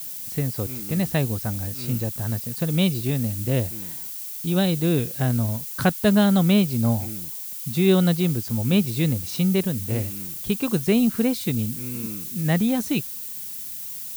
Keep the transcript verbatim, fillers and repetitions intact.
戦争って言ってね、うんうん、西郷さんが死んじゃった話で、それ明治じゅうねんで、うん、いわゆるあの勝った側の明治の重要な人物も明治じゅうねんで死んでるんで、うん、結局全員フレッシュになりやすい